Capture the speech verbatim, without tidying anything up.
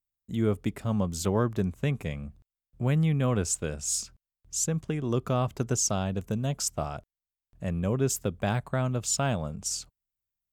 You have become absorbed in thinking. When you notice this, simply look off to the side of the next thought and notice the background of silence